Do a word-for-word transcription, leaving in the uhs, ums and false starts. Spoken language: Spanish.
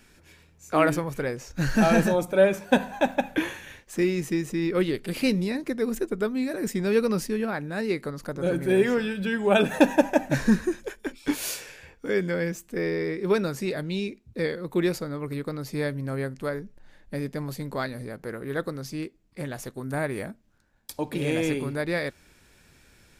Sí. Ahora somos tres. Ahora somos tres. Sí, sí, sí. Oye, qué genial que te guste Tatami Galaxy. No había conocido yo a nadie que conozca Tatami Galaxy. Te digo, yo, yo igual. Bueno, este... Bueno, sí, a mí... Eh, curioso, ¿no? Porque yo conocí a mi novia actual. Ya tenemos cinco años ya, pero yo la conocí en la secundaria. Ok. Y en la secundaria...